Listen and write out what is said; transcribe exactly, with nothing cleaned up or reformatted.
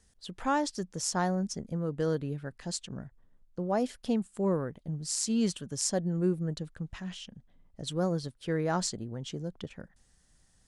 Surprised at the silence and immobility of her customer, the wife came forward and was seized with a sudden movement of compassion, as well as of curiosity when she looked at her.